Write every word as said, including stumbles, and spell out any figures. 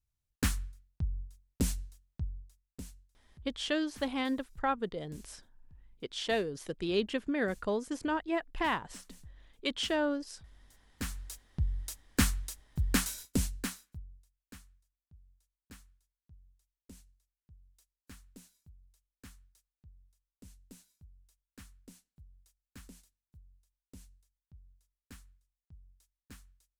It shows the hand of providence. It shows that the age of miracles is not yet past. It shows...